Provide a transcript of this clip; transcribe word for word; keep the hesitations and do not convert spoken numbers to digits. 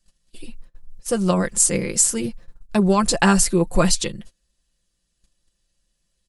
said Lawrence seriously. "I want to ask you a question."